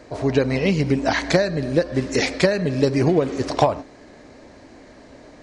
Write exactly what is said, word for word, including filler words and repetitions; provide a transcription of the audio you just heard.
جميعه بالأحكام بالإحكام الذي هو الإتقان.